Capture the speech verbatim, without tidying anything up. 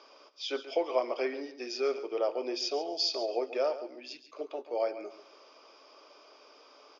Ce programme réunit des œuvres de la Renaissance en regard aux musiques contemporaines.